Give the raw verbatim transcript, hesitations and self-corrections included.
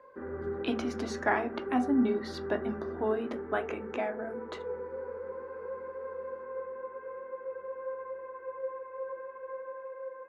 It is described as a noose but employed like a garrote.